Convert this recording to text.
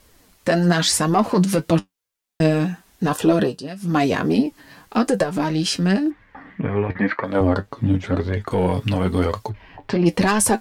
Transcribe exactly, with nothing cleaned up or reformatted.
Ten nasz samochód wypożyczony na Florydzie, w Miami, oddawaliśmy do lotniska Newark, New Jersey, koło Nowego Jorku. Czyli trasa